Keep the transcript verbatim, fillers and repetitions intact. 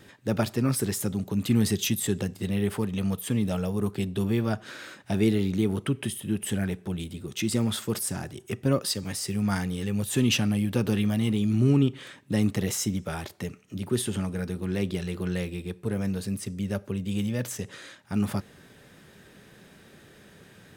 Da parte nostra è stato un continuo esercizio da tenere fuori le emozioni da un lavoro che doveva avere rilievo tutto istituzionale e politico. Ci siamo sforzati e però siamo esseri umani e le emozioni ci hanno aiutato a rimanere immuni da interessi di parte. Di questo sono grato ai colleghi e alle colleghe che, pur avendo sensibilità politiche diverse, hanno fatto